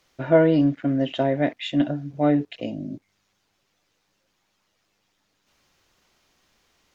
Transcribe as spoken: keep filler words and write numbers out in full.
hurrying from the direction of Woking.